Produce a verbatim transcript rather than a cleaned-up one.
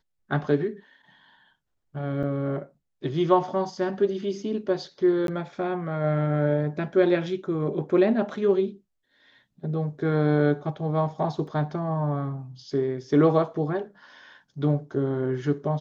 imprévu. Euh, vivre en France, c'est un peu difficile parce que ma femme euh, est un peu allergique au, au pollen, a priori. Donc, euh, quand on va en France au printemps, euh, c'est, c'est l'horreur pour elle. Donc, euh, je pense